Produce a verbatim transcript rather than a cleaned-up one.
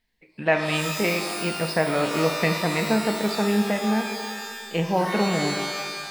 La mente, y- o sea, lo- los pensamientos de esta persona interna es otro mundo.